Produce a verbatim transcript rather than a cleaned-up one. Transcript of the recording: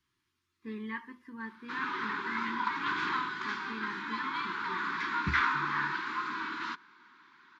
Teilapetxu batean irten nintzen paper artean sartuta.